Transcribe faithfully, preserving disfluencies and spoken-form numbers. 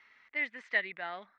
There's the study bell.